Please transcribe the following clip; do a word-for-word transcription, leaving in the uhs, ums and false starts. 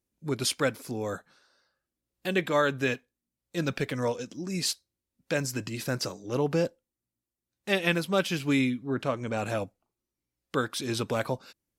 with a spread floor and a guard that in the pick and roll at least bends the defense a little bit. And, and as much as we were talking about how Burks is a black hole,